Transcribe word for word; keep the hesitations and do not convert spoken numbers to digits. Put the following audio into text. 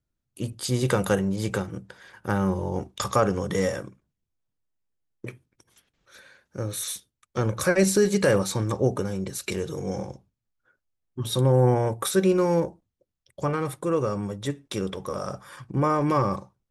いちじかんからにじかん、あの、かかるので、あの、すあの回数自体はそんな多くないんですけれども、その薬の粉の袋がまあじゅっキロとか、まあまあ、